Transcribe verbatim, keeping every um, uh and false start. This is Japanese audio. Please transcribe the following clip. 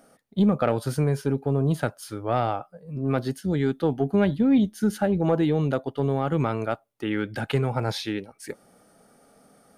今からおすすめするこのにさつは、まあ、実を言うと僕が唯一最後まで読んだことのある漫画っていうだけの話なんですよ。